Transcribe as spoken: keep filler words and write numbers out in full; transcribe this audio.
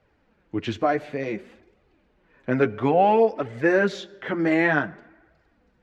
which is by faith. And the goal of this command